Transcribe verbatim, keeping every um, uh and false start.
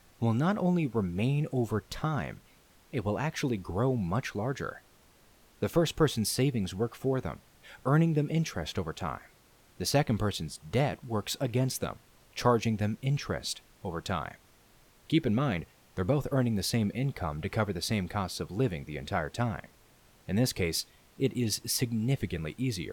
will not only remain over time, it will actually grow much larger. The first person's savings work for them, earning them interest over time. The second person's debt works against them, charging them interest over time. Keep in mind, they're both earning the same income to cover the same costs of living the entire time. In this case, it is significantly easier